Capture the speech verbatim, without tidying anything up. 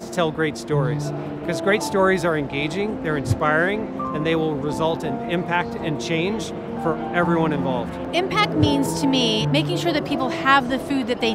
Tell great stories, because great stories are engaging, they're inspiring, and they will result in impact and change for everyone involved. Impact means to me making sure that people have the food that they